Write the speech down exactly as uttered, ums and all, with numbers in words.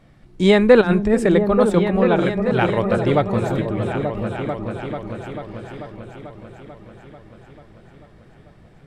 Y en delante se le conoció como la, la rotativa constitutiva.